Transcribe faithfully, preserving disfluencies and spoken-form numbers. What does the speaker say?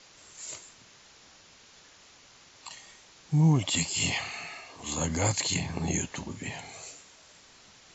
мультики загадки на ютубе